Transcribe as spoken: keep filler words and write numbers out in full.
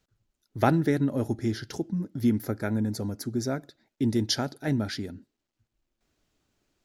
Wann werden europäische Truppen, wie im vergangenen Sommer zugesagt, in den Tschad einmarschieren?